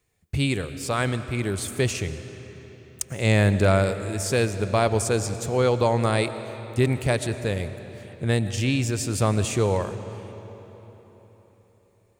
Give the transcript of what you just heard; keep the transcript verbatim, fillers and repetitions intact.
Peter, Simon Peter's fishing. And uh, it says, the Bible says he toiled all night, didn't catch a thing. And then Jesus is on the shore.